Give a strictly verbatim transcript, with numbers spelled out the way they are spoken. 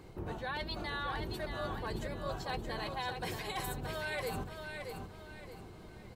We're driving now. I triple, quadruple check that I have my passport.